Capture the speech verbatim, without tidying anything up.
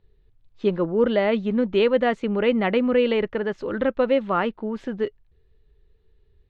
எங்க ஊர்ல இன்னும் தேவதாசி முறை நடைமுறையில இருக்கறத சொல்றப்பவே வாய் கூசுது.